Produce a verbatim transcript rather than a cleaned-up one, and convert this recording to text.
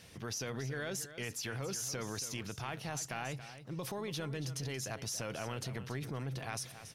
We're Sober Heroes. It's your host, Sober Steve, the podcast guy. And before we jump into today's episode, I want to take a brief moment to ask,